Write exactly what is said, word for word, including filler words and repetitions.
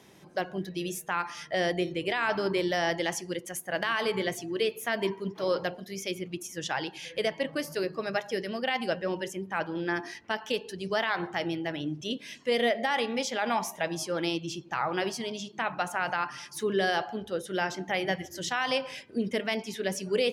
dal punto di vista eh, del degrado, del, della sicurezza stradale, della sicurezza, del punto, dal punto di vista dei servizi sociali, ed è per questo che come Partito Democratico abbiamo presentato un pacchetto di quaranta emendamenti per dare invece la nostra visione di città, una visione di città basata sul, appunto, sulla centralità del sociale, interventi sulla sicurezza,